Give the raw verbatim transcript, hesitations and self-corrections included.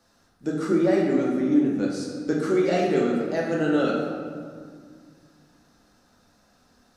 The creator of the universe, the creator of heaven and earth.